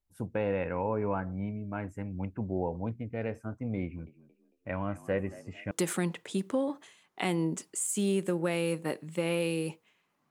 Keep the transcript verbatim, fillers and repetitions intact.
super-herói ou anime, mas é muito boa, muito interessante mesmo. É uma série que se chama different people and see the way that they